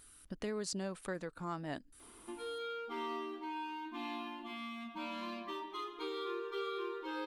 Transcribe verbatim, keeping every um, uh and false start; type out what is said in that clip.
but there was no further comment.